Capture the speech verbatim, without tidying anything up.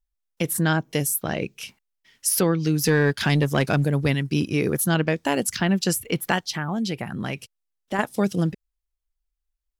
It's not this like sore loser kind of like, I'm going to win and beat you. It's not about that. It's kind of just, it's that challenge again. Like that fourth Olympic